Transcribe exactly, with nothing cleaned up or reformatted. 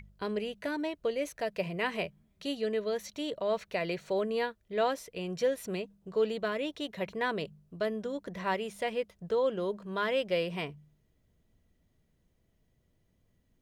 अमरीका में पुलिस का कहना है कि university of California, Los Angeles में गोलीबारी की घटना में बंदूकधारी सहित दो लोग मारे गए हैं।